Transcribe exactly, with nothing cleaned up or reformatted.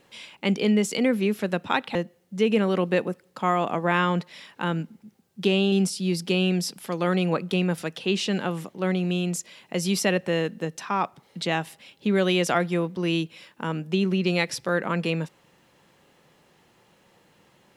And in this interview for the podcast, dig in a little bit with Carl around um, games, to use games for learning, what gamification of learning means. As you said at the, the top, Jeff, he really is arguably um, the leading expert on gamification.